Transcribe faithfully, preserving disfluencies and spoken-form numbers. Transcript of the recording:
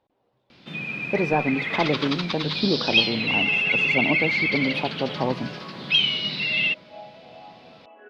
Bitte sage nicht Kalorien, wenn du Kilokalorien meinst. Das ist ein Unterschied um den Faktor tausend.